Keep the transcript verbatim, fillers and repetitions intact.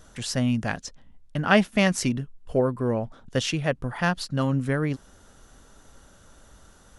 after saying that, and I fancied, poor girl, that she had perhaps known very